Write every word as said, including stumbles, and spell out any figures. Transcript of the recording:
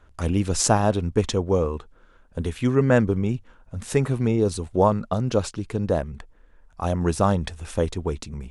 I leave a sad and bitter world, and if you remember me and think of me as of one unjustly condemned, I am resigned to the fate awaiting me.